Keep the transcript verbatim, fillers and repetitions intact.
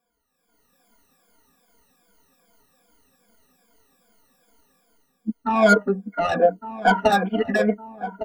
Nossa senhora, a família deve